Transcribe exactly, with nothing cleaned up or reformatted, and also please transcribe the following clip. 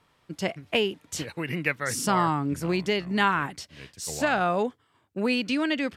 to eight yeah, we didn't get very songs. No, we did no. not. So we do you want to do a